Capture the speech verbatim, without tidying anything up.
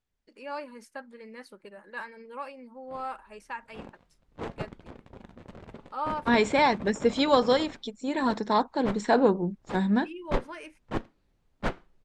ال إيه آي هيستبدل الناس وكده، لا انا من رأيي ان هو هيساعد اي حد بجد يعني. اه في هيساعد، بس في وظائف كتير هتتعطل بسببه، فاهمة؟ في وظائف